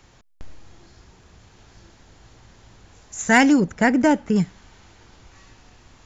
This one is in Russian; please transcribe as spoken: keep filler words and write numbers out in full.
салют когда ты